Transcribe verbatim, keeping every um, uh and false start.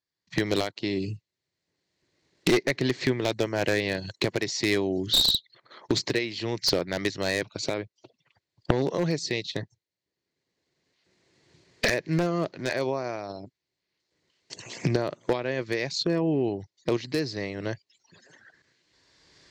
Filme lá que... E aquele filme lá do Homem-Aranha que apareceu os, os três juntos, ó, na mesma época, sabe? Um, um recente, né? É, não, né, é o, a, não, o Aranha Verso é o, é o de desenho, né?